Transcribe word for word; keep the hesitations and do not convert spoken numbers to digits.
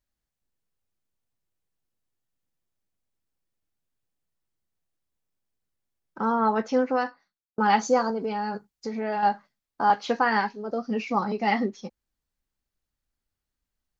啊，我听说马来西亚那边就是呃吃饭啊什么都很爽，也感觉很便宜。